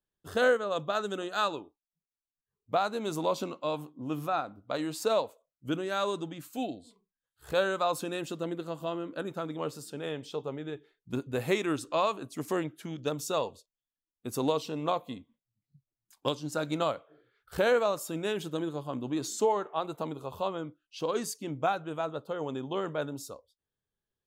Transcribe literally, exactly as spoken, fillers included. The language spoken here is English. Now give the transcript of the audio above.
Cherev el abadim v'noyalu. Badim is a lashon of levad, by yourself. V'noyalu, they'll be fools. Cherev al suneim shel tamidei chachamim. Anytime the Gemara says suneim shel tamidei, the, the haters of, it's referring to themselves. It's a lashon naki, lashon saginar. Cherev al suneim shel tamidei chachamim. There'll be a sword on the tamidei chachamim. Shoiskim bad bevad b'Torah, when they learn by themselves.